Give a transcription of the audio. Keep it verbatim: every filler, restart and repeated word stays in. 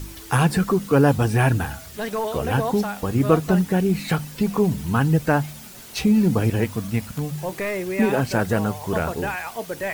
आजको कला बजारमा कलाको परिवर्तनकारी शक्तिको मान्यता क्षीण भइरहेको देख्नु निराशाजनक कुरा हो।